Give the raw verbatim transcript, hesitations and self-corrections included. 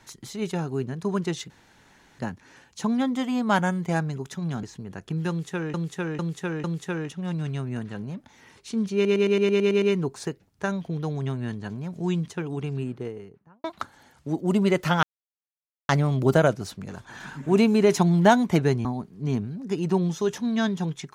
시리즈 하고 있는 두 번째 시간 청년들이 말하는 대한민국 청년 있습니다. 김병철 병철 병철 병철 청년운영위원장님, 신지혜 녹색당 공동운영위원장님, 우인철 우리미래당 우리미래당 아니면 못 알아듣습니다. 우리미래 정당 대변인님, 그 이동수 청년 정치